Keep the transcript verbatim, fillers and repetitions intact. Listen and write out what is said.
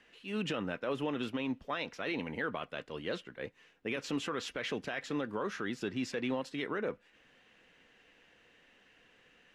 huge on that. That was one of his main planks. I didn't even hear about that till yesterday. They got some sort of special tax on their groceries that he said he wants to get rid of.